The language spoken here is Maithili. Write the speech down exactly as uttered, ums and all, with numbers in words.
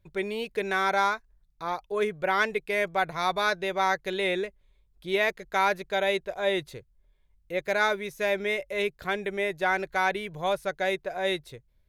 कम्पनीक नारा आ ओहि ब्रांडकेँ बढ़ावा देबाक लेल किएक काज करैत अछि, एकरा विषयमे एहि खण्डमे जानकारी भऽ सकैत अछि।